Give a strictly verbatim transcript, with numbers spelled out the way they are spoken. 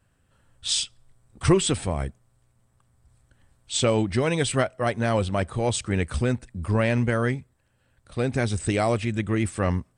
crucified. So joining us right, right now is my call screener, Clint Granberry. Clint has a theology degree from